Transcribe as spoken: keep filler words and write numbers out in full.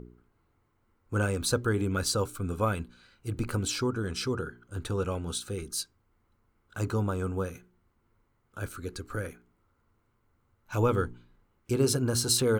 When I am separating myself from the vine, it becomes shorter and shorter until it almost fades. I go my own way. I forget to pray. However, it isn't necessarily